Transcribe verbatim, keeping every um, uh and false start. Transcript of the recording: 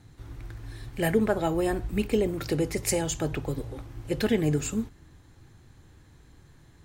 Larunbat gauean Mikelen urte betetzea ospatuko dugu. Etorri nahi duzu?